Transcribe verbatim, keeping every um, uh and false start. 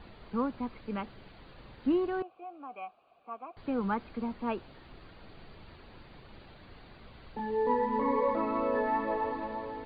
到着します。黄色い線まで下がってお待ちください。